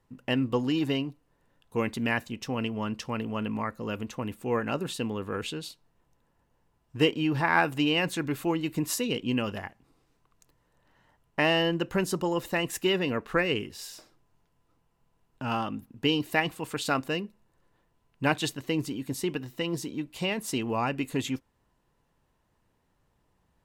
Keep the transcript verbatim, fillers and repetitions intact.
and believing, according to Matthew twenty-one twenty-one and Mark eleven twenty-four and other similar verses, that you have the answer before you can see it. You know that. And the principle of thanksgiving or praise. Um, being thankful for something, not just the things that you can see, but the things that you can't see. Why? Because you've